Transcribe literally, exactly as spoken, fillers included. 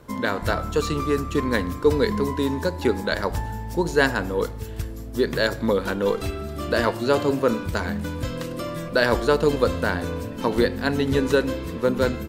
đào tạo cho sinh viên chuyên ngành công nghệ thông tin các trường Đại học Quốc gia Hà Nội, Viện Đại học Mở Hà Nội, Đại học Giao thông Vận tải, Đại học Giao thông Vận tải, Học viện An ninh Nhân dân, vân vân.